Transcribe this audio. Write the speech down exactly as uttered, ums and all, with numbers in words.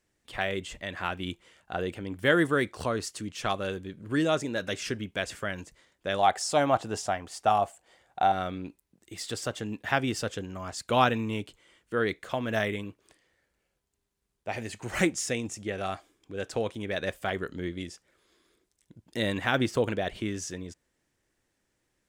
Cage and Harvey. Uh, they're coming very, very close to each other, realizing that they should be best friends. They like so much of the same stuff. Um, he's just such a, Harvey is such a nice guy to Nick, very accommodating. They have this great scene together where they're talking about their favorite movies. And Harvey's talking about his, and he's,